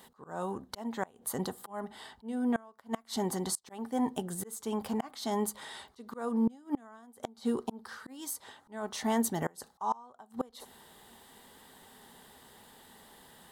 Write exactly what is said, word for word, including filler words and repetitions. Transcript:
grow dendrites and to form new neural connections and to strengthen existing connections, to grow new neurons and to increase neurotransmitters, all of which